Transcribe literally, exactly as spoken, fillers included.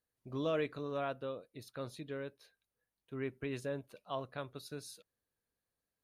Glory, Colorado is considered to represent all campuses